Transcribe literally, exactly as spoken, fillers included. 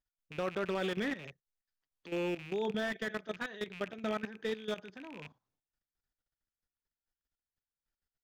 Dot dot वाले में। तो वो मैं क्या करता था, एक बटन दबाने से तेज हो जाते थे ना वो।